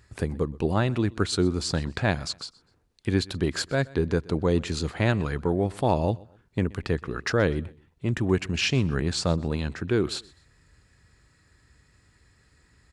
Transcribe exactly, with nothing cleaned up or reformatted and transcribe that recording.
thing but blindly pursue the same tasks, it is to be expected that the wages of hand labor will fall, in a particular trade, into which machinery is suddenly introduced.